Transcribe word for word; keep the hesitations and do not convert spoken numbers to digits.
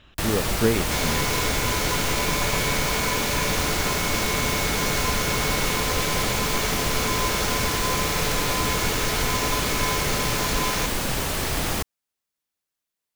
You're afraid.